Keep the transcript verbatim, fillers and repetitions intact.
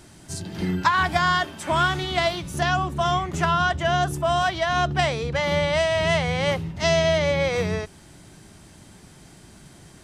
I got twenty-eight cell phone chargers for you, baby.